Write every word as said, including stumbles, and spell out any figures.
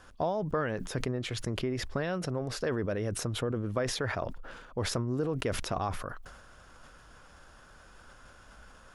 All Burnet took an interest in Katie's plans, and almost everybody had some sort of advice or help, or some little gift to offer.